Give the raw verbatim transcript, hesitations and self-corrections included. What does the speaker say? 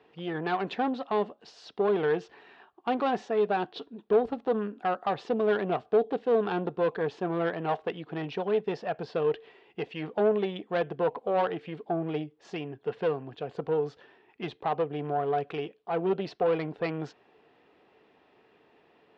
year. Now, in terms of spoilers, I'm going to say that both of them are, are similar enough. Both the film and the book are similar enough that you can enjoy this episode if you've only read the book or if you've only seen the film, which I suppose is probably more likely. I will be spoiling things.